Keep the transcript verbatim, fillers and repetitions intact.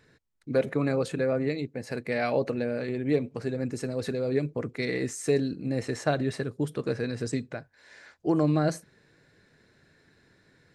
ver que un negocio le va bien y pensar que a otro le va a ir bien. Posiblemente ese negocio le va bien porque es el necesario, es el justo que se necesita. Uno más